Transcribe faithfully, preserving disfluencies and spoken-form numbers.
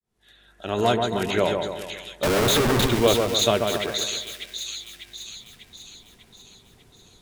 And I liked my job, but I also wanted to work on side projects.